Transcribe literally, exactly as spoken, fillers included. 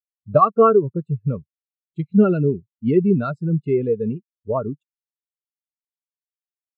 Dakar ఒక చిహ్నం, చిహ్నాలను ఏదీ నాశనం చేయలేదని వారు